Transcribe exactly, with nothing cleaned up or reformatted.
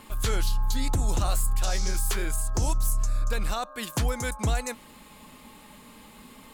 Fisch, wie du hast keine Sis. Ups, dann hab ich wohl mit meinem